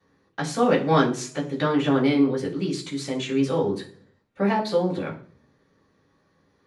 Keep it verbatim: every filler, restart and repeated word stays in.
I saw at once that the Donjon Inn was at least two centuries old, perhaps older.